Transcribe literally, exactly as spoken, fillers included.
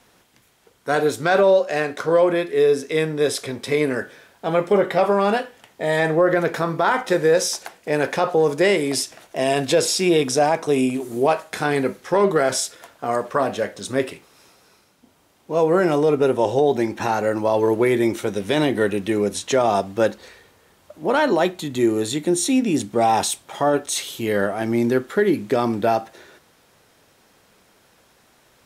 that is metal and corroded is in this container. I'm going to put a cover on it, and we're going to come back to this in a couple of days and just see exactly what kind of progress our project is making. Well, we're in a little bit of a holding pattern while we're waiting for the vinegar to do its job, but what I like to do is, you can see these brass parts here. I mean, they're pretty gummed up.